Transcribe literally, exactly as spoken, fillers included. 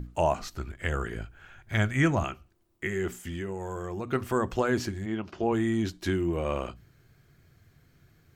Austin area. And Elon, if you're looking for a place and you need employees to uh,